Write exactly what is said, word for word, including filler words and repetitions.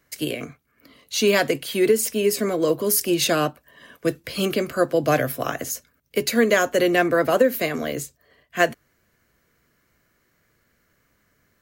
skiing. She had the cutest skis from a local ski shop with pink and purple butterflies. It turned out that a number of other families had